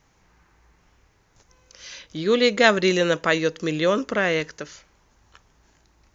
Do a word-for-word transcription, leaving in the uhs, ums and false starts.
юлия гаврилина поет миллион проектов